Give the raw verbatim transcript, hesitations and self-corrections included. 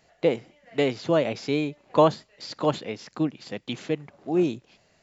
that that is why I say course course and school is a different way